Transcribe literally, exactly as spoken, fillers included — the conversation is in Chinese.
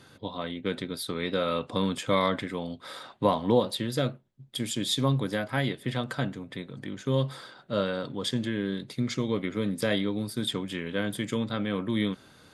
做好一个这个所谓的朋友圈儿这种网络，其实在就是西方国家，他也非常看重这个。比如说，呃，我甚至听说过，比如说你在一个公司求职，但是最终他没有录用。